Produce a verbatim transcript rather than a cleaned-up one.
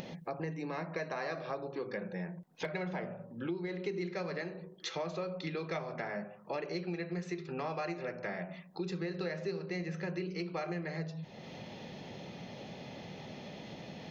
अपने दिमाग का दायां भाग उपयोग करते हैं। Fact number five, blue whale के दिल का वजन छह सौ किलो का होता है और एक मिनट में सिर्फ नौ बार ही धड़कता है। कुछ व्हेल तो ऐसे होते हैं जिसका दिल एक बार में महज